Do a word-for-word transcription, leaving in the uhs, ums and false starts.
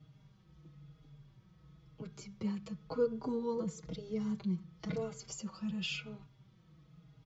У тебя такой голос приятный, раз все хорошо.